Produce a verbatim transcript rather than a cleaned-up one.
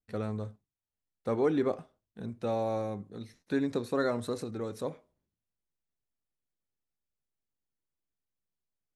الكلام ده. طب قول لي بقى انت، قلت لي انت بتتفرج على مسلسل دلوقتي صح؟